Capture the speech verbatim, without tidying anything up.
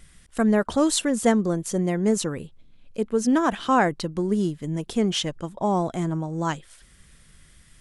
From their close resemblance in their misery, it was not hard to believe in the kinship of all animal life.